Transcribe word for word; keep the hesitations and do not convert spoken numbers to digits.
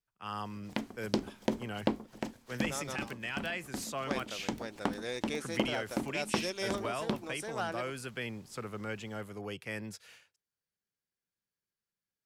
Um, the, you know, when these no, things no, happen no. nowadays, there's so cuéntame, much cuéntame. ¿De qué se video trata? footage as well no sé, of people, no sé, vale. and those have been sort of emerging over the weekend.